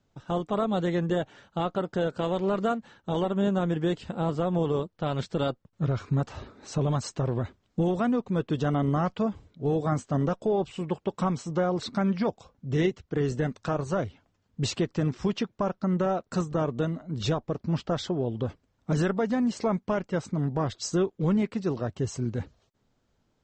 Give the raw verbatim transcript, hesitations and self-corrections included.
Halparama degende akırkı kavarlardan alar menen Amirbek Azam ulu tanıştırat. Rahmat, salamatsyzdarby. Oğan hökümeti jana NATO Oğanstanda koopsuzduktu kamsızday alışkan jok, deyt prezident Karzay. Bişkekten Fuçik parkında kızdardın japırtmuştaşı oldu. Azerbaycan İslam Partiyasının başçısı on iki yılga kesildi.